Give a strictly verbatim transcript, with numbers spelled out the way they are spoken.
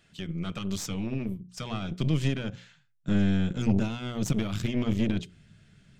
que na tradução, sei lá, tudo vira é, andar, sabe? A rima vira, tipo,